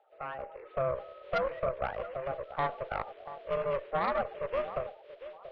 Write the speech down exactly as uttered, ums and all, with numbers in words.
society. So those are rights are never talked about. In the Islamic tradition,